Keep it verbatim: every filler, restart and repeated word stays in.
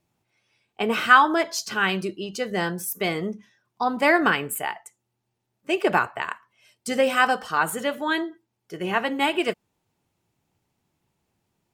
And how much time do each of them spend on their mindset? Think about that. Do they have a positive one? Do they have a negative?